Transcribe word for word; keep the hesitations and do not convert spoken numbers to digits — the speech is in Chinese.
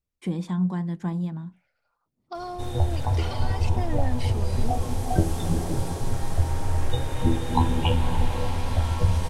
学相关的专业吗？哦，他是属于